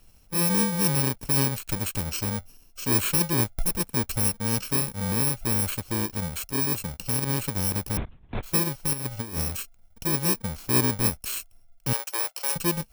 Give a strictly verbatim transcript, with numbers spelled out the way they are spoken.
Irving appeals to distinction, so said to have publicly taught nature and moral philosophy in the schools and academies of Attica, thirty-five years, to have written forty books, and to have printed